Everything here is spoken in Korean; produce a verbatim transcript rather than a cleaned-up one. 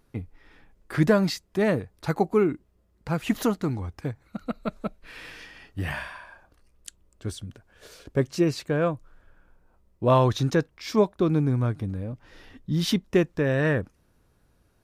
그 당시 때 작곡을 다 휩쓸었던 것 같아. 이야, 좋습니다. 백지혜 씨가요. 와우, 진짜 추억 돋는 음악이네요. 이십 대 때